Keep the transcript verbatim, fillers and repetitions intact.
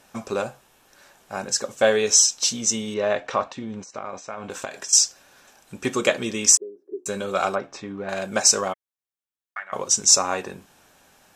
sampler, and it's got various cheesy uh, cartoon style sound effects. And people get me these things because they know that I like to uh, mess around, find out what's inside and